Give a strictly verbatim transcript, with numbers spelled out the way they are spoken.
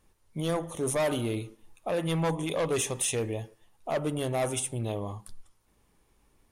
"Nie ukrywali jej, ale nie mogli odejść od siebie, aby nienawiść minęła."